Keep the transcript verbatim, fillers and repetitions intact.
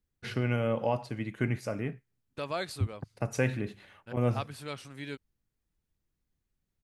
schöne Orte wie die Königsallee. Da war ich sogar. Tatsächlich. Und das, Habe ich sogar schon ein Video.